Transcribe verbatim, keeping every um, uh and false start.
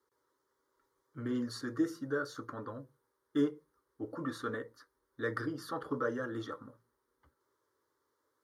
Mais il se décida cependant, et, au coup de sonnette, la grille s'entre-bâilla légèrement.